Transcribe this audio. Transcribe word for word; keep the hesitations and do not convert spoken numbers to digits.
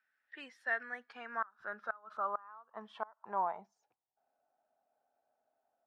piece suddenly came off and fell with a loud and sharp noise.